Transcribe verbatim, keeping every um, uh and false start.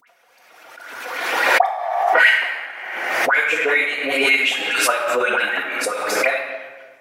Retrograde mediation, just like fluid dynamics, okay?